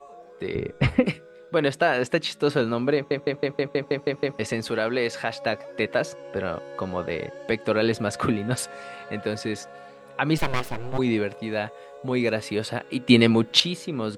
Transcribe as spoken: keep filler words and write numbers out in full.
Este, Bueno, está, está chistoso el nombre. Es censurable, es hashtag tetas, pero como de pectorales masculinos. Entonces, a mí se me hace muy divertida, muy graciosa y tiene muchísimos